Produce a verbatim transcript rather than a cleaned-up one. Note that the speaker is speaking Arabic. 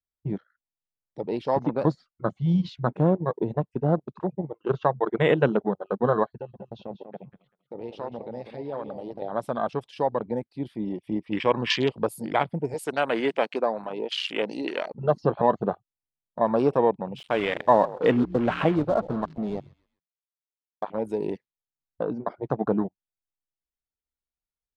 كتير. طب إيه شعاب في مرج بُص، ما فيش مكان م هناك في دهب بتروحه من غير شعاب مرجانية إلا اللاجونة، اللاجونة الوحيدة اللي ما فيهاش شعاب مرجانية. طب هي شعاب مرجانية حية والّا ميتة؟ يعني مثلًا أنا شُفت شعاب مرجانية كتير في في في شرم الشيخ، بس اللي عارف أنت تحس إنها ميتة كده وما هياش يعني إيه نفس الحوار في دهب. آه، ميتة برضه مش حية يعني. آه، ال اللي حي بقى في المحميات. محميات زي إيه؟ آآ، محمية أبو جالوم.